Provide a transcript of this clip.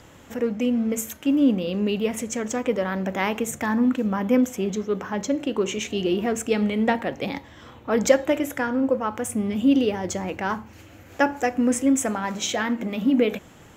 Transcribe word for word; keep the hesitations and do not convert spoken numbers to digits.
फरुद्दीन मिस्किनी ने मीडिया से चर्चा के दौरान बताया कि इस कानून के माध्यम से जो विभाजन की कोशिश की गई है उसकी हम निंदा करते हैं और जब तक इस कानून को वापस नहीं लिया जाएगा तब तक मुस्लिम समाज शांत नहीं बैठे